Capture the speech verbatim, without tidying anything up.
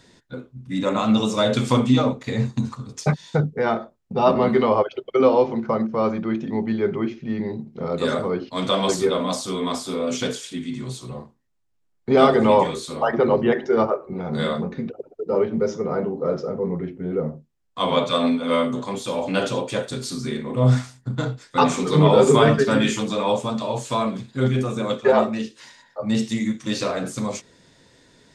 Wieder eine andere Seite von dir, okay, gut. Ja, da hat man, genau, habe ich eine Brille auf und kann quasi durch die Immobilien durchfliegen. Äh, das Ja, mache ich und dann sehr machst du, da gerne. machst du, machst du, stellst viele Videos, oder? Ja, Ja, auch genau. Videos, oder? Zeigt dann Hm. Objekte, hat, man, Ja. man kriegt dadurch einen besseren Eindruck als einfach nur durch Bilder. Aber dann äh, bekommst du auch nette Objekte zu sehen, oder? Wenn die schon so einen Absolut, also Aufwand, wenn die wirklich, schon so einen Aufwand auffahren, wird das ja wahrscheinlich ja. nicht, nicht die übliche Einzimmer.